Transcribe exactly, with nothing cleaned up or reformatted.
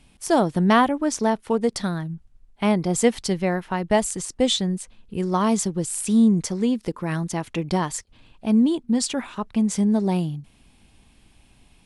So the matter was left for the time, and as if to verify Beth's suspicions, Eliza was seen to leave the grounds after dusk and meet Mister Hopkins in the lane.